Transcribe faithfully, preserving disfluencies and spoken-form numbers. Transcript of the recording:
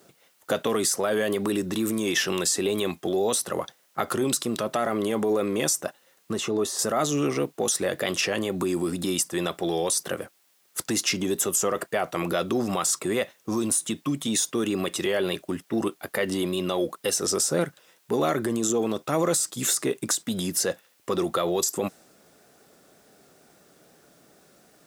в которой славяне были древнейшим населением полуострова, а крымским татарам не было места, началось сразу же после окончания боевых действий на полуострове. В тысяча девятьсот сорок пятом году в Москве в Институте истории материальной культуры Академии наук СССР была организована Тавро-Скифская экспедиция под руководством